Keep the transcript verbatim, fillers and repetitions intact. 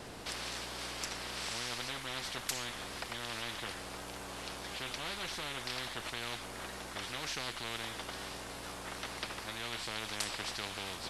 We have a new master point near our anchor. Should either side of the anchor fail, there's no shock loading, and the other side of the anchor still holds.